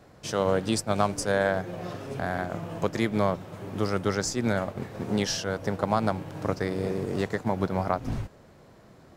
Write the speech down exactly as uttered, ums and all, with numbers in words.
Що дійсно нам це потрібно дуже-дуже сильно, ніж тим командам, проти яких ми будемо грати.